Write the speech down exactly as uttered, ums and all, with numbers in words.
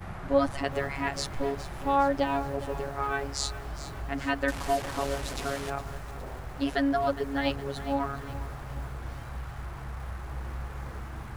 Both had their hats pulled far down over their eyes, and had their coat collars turned up, even though the night was warm.